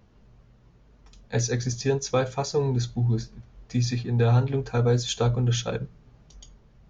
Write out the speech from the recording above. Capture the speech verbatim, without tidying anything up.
Es existieren zwei Fassungen des Buches, die sich in der Handlung teilweise stark unterscheiden.